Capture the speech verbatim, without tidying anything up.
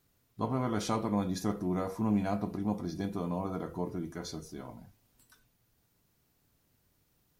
Dopo aver lasciato la magistratura, fu nominato primo presidente d'onore della Corte di Cassazione.